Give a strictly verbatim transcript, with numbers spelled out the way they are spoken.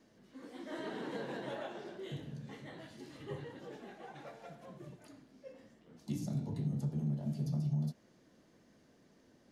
Dieses Angebot geht nur in Verbindung mit einem vierundzwanzig Monats